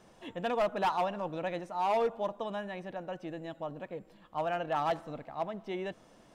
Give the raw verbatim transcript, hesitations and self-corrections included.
എന്തായാലും കുഴപ്പമില്ല, അവനെ നോക്കുന്നുണ്ടൊക്കെ. ജസ്റ്റ് ആ ഒരു പുറത്ത് വന്നാൽ നൈസായിട്ട് എന്താ ചെയ്തത് ഞാൻ പറഞ്ഞിട്ടൊക്കെ അവനാണ് രാജ്യത്ത് അവൻ ചെയ്ത